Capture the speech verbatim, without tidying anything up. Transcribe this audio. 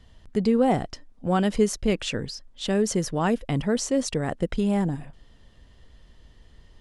The duet, one of his pictures, shows his wife and her sister at the piano.